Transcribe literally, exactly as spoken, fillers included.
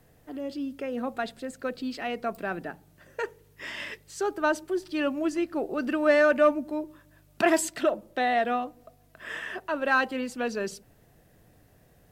A neříkej, hop, až přeskočíš a je to pravda. Sotva spustil muziku u druhého domku, prasklo péro a vrátili jsme se zpět.